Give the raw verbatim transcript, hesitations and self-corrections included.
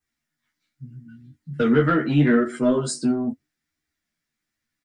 The River Eder flows through